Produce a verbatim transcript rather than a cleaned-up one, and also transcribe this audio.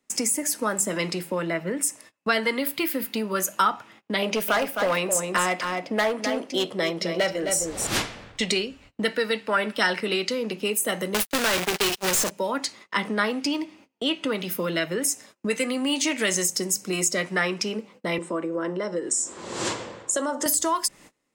sixty-six thousand one hundred seventy-four levels, while the Nifty fifty was up ninety-five points at, at nineteen thousand eight hundred ninety levels. levels. Today, the pivot point calculator indicates that the Nifty might be taking a support at nineteen thousand eight hundred twenty-four levels, with an immediate resistance placed at nineteen thousand nine hundred forty-one levels. Some of the stocks